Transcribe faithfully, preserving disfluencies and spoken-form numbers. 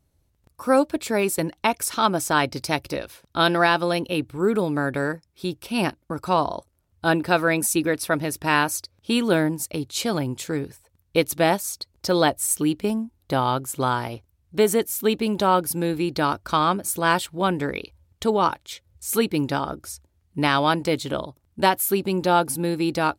Crowe portrays an ex-homicide detective, unraveling a brutal murder he can't recall. Uncovering secrets from his past, he learns a chilling truth. It's best to let sleeping dogs lie. Visit sleepingdogsmovie.com slash Wondery to watch Sleeping Dogs, now on digital. That's sleepingdogsmovie.com